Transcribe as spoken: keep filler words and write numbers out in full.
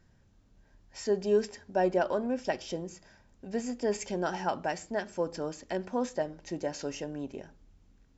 Seduced by their own reflections, visitors cannot help but snap photos and post them to their social media.